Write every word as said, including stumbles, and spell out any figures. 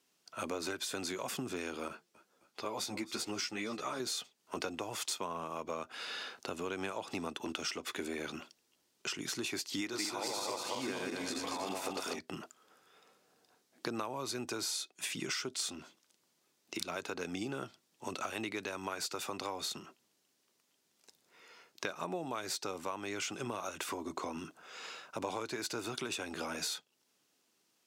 Aber selbst wenn sie offen wäre, draußen gibt es nur Schnee und Eis. Und ein Dorf zwar, aber da würde mir auch niemand Unterschlupf gewähren. Schließlich ist jedes Haus auch hier in diesem Raum vertreten. Genauer sind es vier Schützen, die Leiter der Mine und einige der Meister von draußen. Der Ammo-Meister war mir ja schon immer alt vorgekommen, aber heute ist er wirklich ein Greis.